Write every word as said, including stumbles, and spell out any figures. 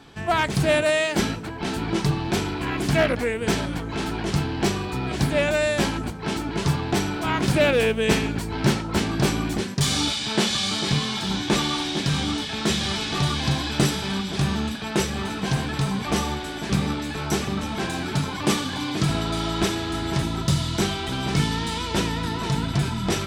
Rock City, Rock City, baby. Rock City, Rock City, baby.